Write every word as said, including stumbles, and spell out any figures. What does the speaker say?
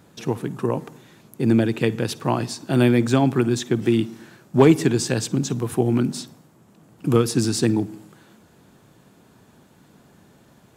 catastrophic drop in the Medicaid best price. And an example of this could be weighted assessments of performance versus a single